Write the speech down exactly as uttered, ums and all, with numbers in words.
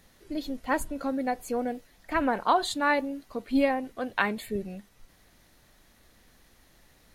Die üblichen Tastenkombinationen kann man ausschneiden, kopieren und einfügen.